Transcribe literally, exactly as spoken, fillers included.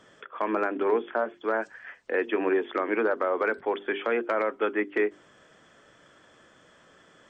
کاملا درست هست و جمهوری اسلامی رو در برابر پرسش‌های قرار داده که